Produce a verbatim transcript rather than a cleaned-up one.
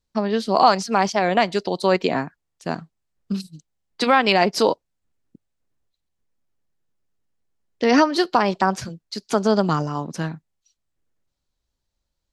他们就说哦，你是马来西亚人，那你就多做一点啊，这样，嗯，就不让你来做。对，他们就把你当成就真正的马劳这样。